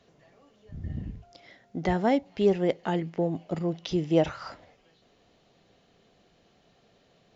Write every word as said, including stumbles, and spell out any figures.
давай первый альбом руки вверх